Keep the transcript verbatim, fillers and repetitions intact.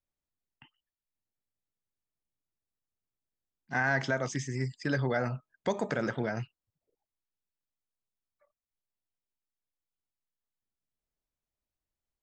Ah, claro, sí, sí, sí, sí lo he jugado. Poco, pero lo he jugado.